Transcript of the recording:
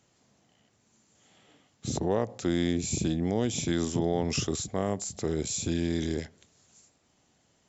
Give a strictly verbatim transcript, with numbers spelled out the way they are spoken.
сваты седьмой сезон шестнадцатая серия